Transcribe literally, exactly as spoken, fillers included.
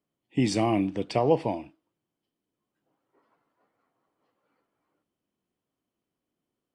He's on the telephone.